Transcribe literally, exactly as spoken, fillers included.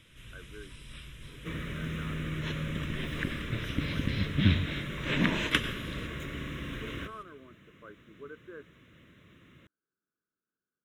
Connor wants to fight you. What if this?